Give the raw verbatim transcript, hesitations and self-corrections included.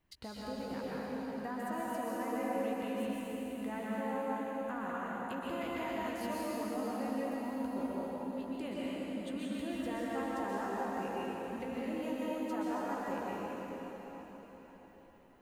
Stabdurga, Dasa Solar British, Gaikawad আর এটা এটা দেশের পরবর্তীকালের মতো মিটেন যুদ্ধ জালপা চালা